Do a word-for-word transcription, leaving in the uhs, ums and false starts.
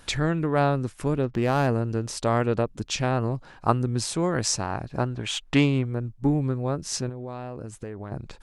turned around the foot of the island and started up the channel on the Missouri side, under steam and booming once in a while as they went.